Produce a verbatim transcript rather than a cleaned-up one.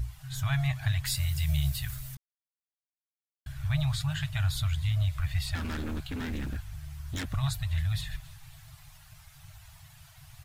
С вами Алексей Дементьев. Вы не услышите рассуждений профессионального киноведа. Я просто делюсь